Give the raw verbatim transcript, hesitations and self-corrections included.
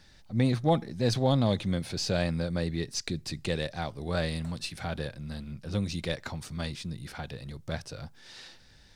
I mean, if one, there's one argument for saying that maybe it's good to get it out of the way, and once you've had it, and then as long as you get confirmation that you've had it and you're better.